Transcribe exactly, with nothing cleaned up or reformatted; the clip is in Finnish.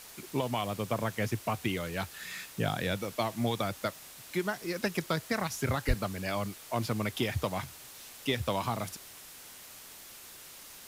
lomalla tota rakensi patioon ja, ja, ja tota muuta, että kyllä mä jotenkin toi terassirakentaminen on, on semmoinen kiehtova, kiehtova harrastus.